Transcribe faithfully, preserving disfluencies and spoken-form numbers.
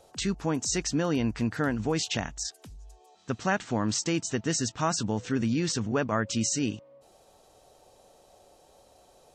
two point six million concurrent voice chats. The platform states that this is possible through the use of WebRTC.